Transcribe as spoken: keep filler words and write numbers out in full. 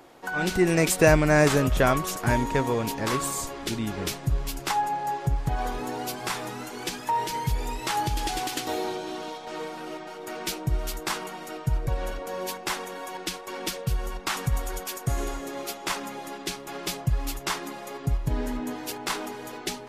Until next time, Eyes and Champs, I'm Kevin Ellis. Good evening.